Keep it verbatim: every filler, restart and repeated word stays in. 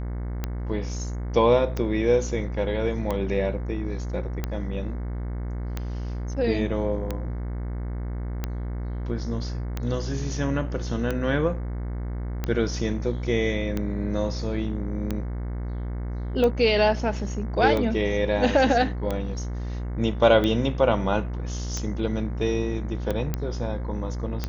pues toda tu vida se encarga de moldearte y de estarte cambiando. Sí. Pero, pues no sé, no sé si sea una persona nueva, pero siento que no soy lo que eras hace cinco años. Lo que era hace cinco años. Ni para bien ni para mal, pues simplemente diferente, o sea, con más conocimiento.